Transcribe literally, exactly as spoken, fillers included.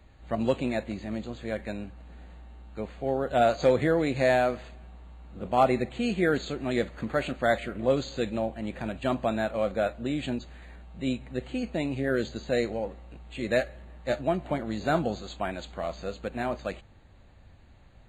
from looking at these images. If I can go forward. Uh, so here we have the body. The key here is certainly you have compression fracture, low signal, and you kind of jump on that, oh, I've got lesions. The, the key thing here is to say, well, gee, that at one point resembles a spinous process, but now it's like